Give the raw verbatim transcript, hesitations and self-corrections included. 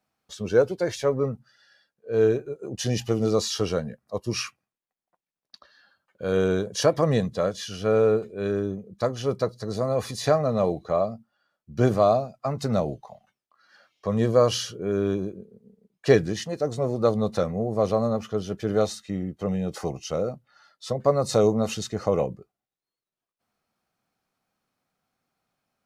Z tym, że ja tutaj chciałbym uczynić pewne zastrzeżenie. Otóż trzeba pamiętać, że także tak, tak zwana oficjalna nauka bywa antynauką, ponieważ kiedyś, nie tak znowu dawno temu, uważano na przykład, że pierwiastki promieniotwórcze są panaceum na wszystkie choroby.